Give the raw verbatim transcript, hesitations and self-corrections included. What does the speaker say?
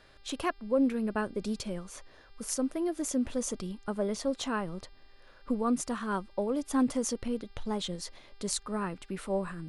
She kept wondering about the details, with something of the simplicity of a little child who wants to have all its anticipated pleasures described beforehand.